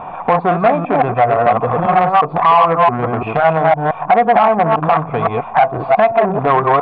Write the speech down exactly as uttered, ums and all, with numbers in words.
was a major development that harnessed the power of the river Shannon, at a time when the country had the second most